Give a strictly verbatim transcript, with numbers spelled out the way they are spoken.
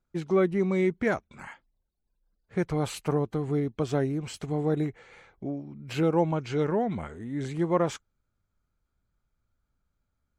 изгладимые пятна. Эту остроту вы позаимствовали у Джерома Джерома из его рассказа.